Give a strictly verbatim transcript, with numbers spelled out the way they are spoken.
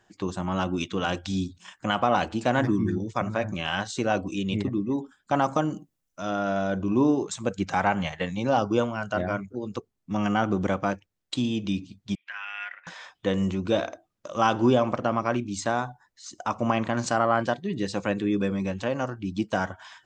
itu sama lagu itu lagi. Kenapa lagi? Karena dulu fun fact-nya si lagu ini yeah. tuh dulu kan aku kan uh, dulu sempat gitaran ya, dan ini lagu yang mengantarkanku yeah. untuk mengenal beberapa key di gitar, dan juga lagu yang pertama kali bisa aku mainkan secara lancar tuh Just a Friend to You by Meghan Trainor di gitar.